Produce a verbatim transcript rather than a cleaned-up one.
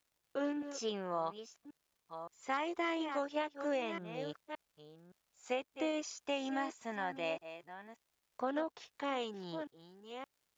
運賃を最大ごひゃくえんに設定していますので、この機会に